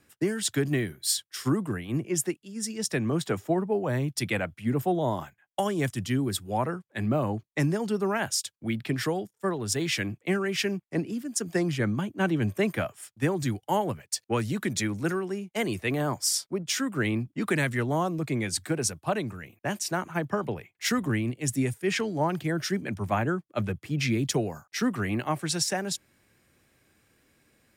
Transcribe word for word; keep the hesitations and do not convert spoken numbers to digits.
There's good news. TruGreen is the easiest and most affordable way to get a beautiful lawn. All you have to do is water and mow, and they'll do the rest. Weed control, fertilization, aeration, and even some things you might not even think of. They'll do all of it, while you can do literally anything else. With TruGreen, you can have your lawn looking as good as a putting green. That's not hyperbole. TruGreen is the official lawn care treatment provider of the P G A Tour. TruGreen offers a satisfying...